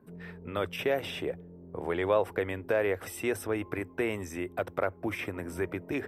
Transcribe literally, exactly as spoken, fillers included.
но чаще выливал в комментариях все свои претензии от пропущенных запятых